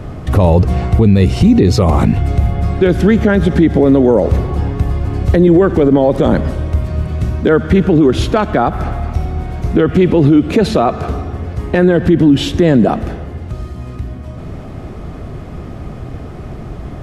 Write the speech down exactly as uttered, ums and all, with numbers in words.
called When the Heat Is On. There are three kinds of people in the world, and you work with them all the time. There are people who are stuck up, there are people who kiss up, and there are people who stand up.